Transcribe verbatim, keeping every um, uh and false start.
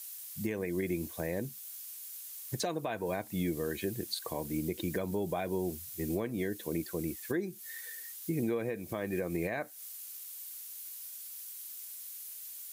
daily reading plan. It's on the Bible app, the YouVersion. It's called the Nicky Gumbel Bible in One Year, twenty twenty-three. You can go ahead and find it on the app.